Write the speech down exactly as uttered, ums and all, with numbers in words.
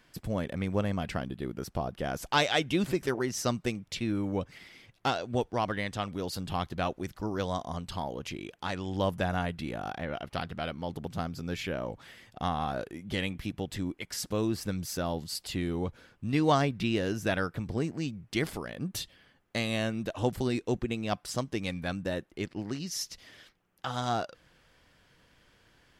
point. I mean, what am I trying to do with this podcast? I, I do think there is something to uh, what Robert Anton Wilson talked about with guerrilla ontology. I love that idea. I, I've talked about it multiple times in the show. Uh, getting people to expose themselves to new ideas that are completely different and hopefully opening up something in them that at least uh,